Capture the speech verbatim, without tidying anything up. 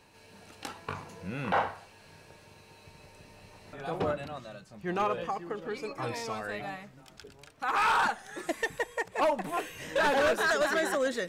Mm. Dude, I want in on that at some point. You're not a popcorn person? I'm sorry. Ah! Oh, that was, that was my solution.